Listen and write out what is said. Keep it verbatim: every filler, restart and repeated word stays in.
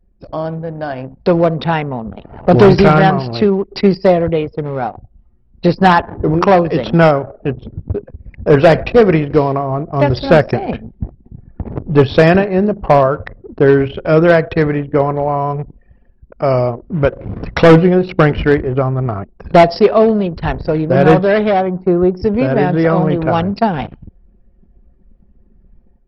on the ninth. The one time only. But there's events two, two Saturdays in a row. Just not closing. It's no. It's, there's activities going on on the second. There's Santa in the park. There's other activities going along. Uh, but the closing of the Spring Street is on the ninth. That's the only time. So even that though is, they're having two weeks of events, only, only time. one time.